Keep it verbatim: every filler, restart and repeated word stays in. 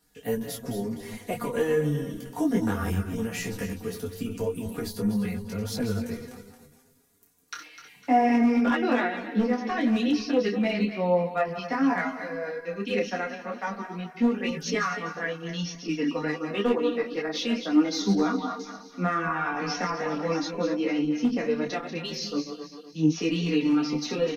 and School. Ecco, ehm, come mai una scelta di questo tipo in questo momento? Rossella La Penta. Ehm, allora, in realtà il ministro del merito Valditara, eh, devo dire, sarà ricordato come il più renziano tra i ministri del governo Meloni, perché la scelta non è sua, ma risale alla buona scuola di Renzi, che aveva già previsto di inserire in una sezione del